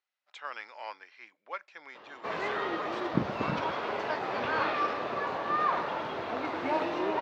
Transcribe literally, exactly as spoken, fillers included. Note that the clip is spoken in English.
turning on the heat. What can we do?